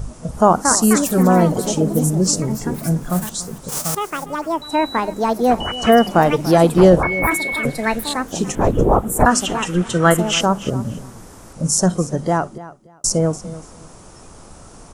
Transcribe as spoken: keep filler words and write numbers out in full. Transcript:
A thought seized her mind that she had been listening to unconsciously. Terrified at the idea of terrified at the idea of asked her to reach a lighted shop. She tried to ask her to reach a lighted shop window and settled the doubt assailed her.